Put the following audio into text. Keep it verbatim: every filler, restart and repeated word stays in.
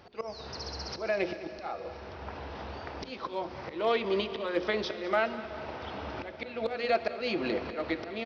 fueran ejecutados. Dijo el hoy ministro de Defensa alemán que aquel lugar era terrible, pero que también